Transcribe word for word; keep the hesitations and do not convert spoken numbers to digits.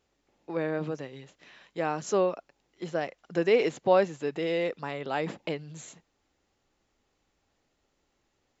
wherever that is. Ya so it's like the day it spoils is the day my life ends.